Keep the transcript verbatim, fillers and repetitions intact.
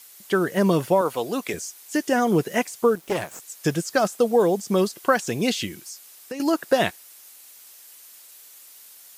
Doctor Emma Varvaloucas sit down with expert guests to discuss the world's most pressing issues. They look back